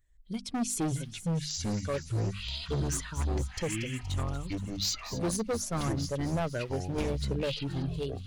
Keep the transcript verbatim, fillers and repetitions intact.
Let me see the truth, Godfrey, in this heart-testing child, visible sign that another was nearer to Lottie than he.